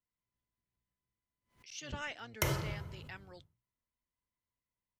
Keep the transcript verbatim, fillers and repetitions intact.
Should I understand the Emerald